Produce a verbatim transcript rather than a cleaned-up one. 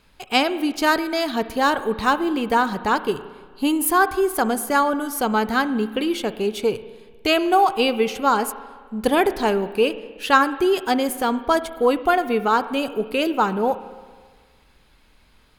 એમ વિચારીને હથિયાર ઉઠાવી લીધા હતા કે હિંસાથી સમસ્યાઓનું સમાધાન નીકળી શકે છે. તેમનો એ વિશ્વાસ દૃઢ થયો કે શાંતિ અને સંપ જ કોઈ પણ વિવાદને ઉકેલવાનો